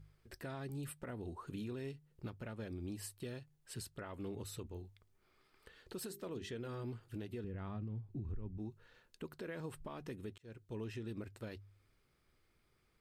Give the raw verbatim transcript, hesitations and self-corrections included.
Setkání v pravou chvíli, na pravém místě se správnou osobou. To se stalo ženám v neděli ráno u hrobu, do kterého v pátek večer položili mrtvé.